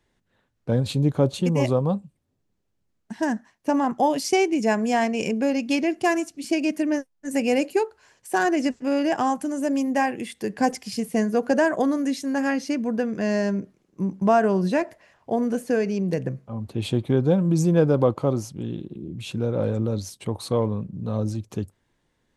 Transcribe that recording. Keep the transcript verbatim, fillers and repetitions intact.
Ben şimdi Bir kaçayım o de zaman. ha, tamam, o şey diyeceğim yani, e, böyle gelirken hiçbir şey getirmenize gerek yok. Sadece böyle altınıza minder, işte kaç kişiseniz o kadar. Onun dışında her şey burada e, var olacak. Onu da söyleyeyim dedim. Tamam, teşekkür ederim. Biz yine de bakarız, bir, bir şeyler ayarlarız. Çok sağ olun. Nazik tek